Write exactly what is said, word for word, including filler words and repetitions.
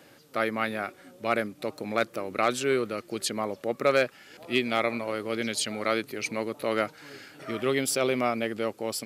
Ta imanja barem tokom leta obrađuju, da kuće malo poprave i naravno ove godine ćemo uraditi još mnogo toga i u drugim selima, negde oko